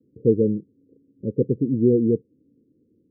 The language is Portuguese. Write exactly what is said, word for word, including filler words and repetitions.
ou seja, a capacidade e a